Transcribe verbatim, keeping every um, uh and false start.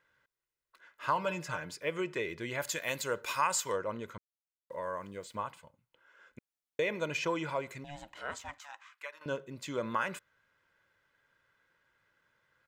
How many times every day do you have to enter a password on your computer or on your smartphone? Today I'm going to show you how you can use a password to get in a, into a mindful